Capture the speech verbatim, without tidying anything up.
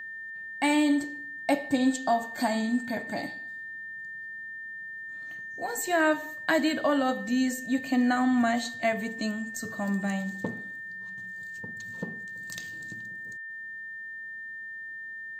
and a pinch of cayenne pepper. Once you have added all of these, you can now mash everything to combine.